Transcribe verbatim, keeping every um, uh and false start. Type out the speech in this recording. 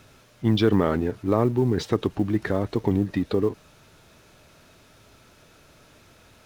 In Germania, l'album è stato pubblicato con il titolo